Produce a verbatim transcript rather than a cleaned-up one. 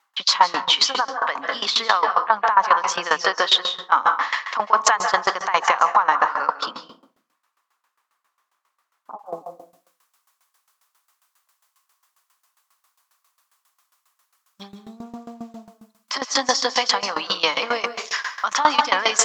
去参与去，事实上本意是要让大家都记得这个是啊，通过战争这个代价而换来的和平。嗯，这真的是非常有意义耶，因为啊，它有点类似